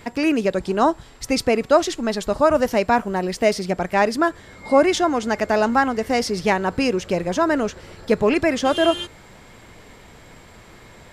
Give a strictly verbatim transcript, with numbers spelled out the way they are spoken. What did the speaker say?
κλείνει για το κοινό στις περιπτώσεις που μέσα στο χώρο δεν θα υπάρχουν άλλες θέσεις για παρκάρισμα, χωρίς όμως να καταλαμβάνονται θέσεις για αναπήρους και εργαζόμενους και πολύ περισσότερο